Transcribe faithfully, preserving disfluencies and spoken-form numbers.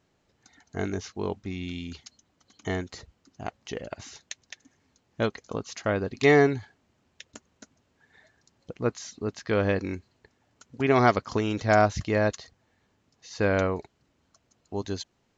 and this will be ent app.js. Okay, let's try that again. But let's let's go ahead and we don't have a clean task yet, so we'll just